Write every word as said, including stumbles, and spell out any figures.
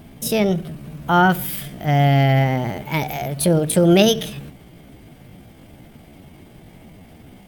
of uh, uh, to to make